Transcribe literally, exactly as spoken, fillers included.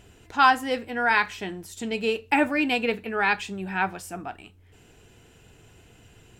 positive interactions to negate every negative interaction you have with somebody.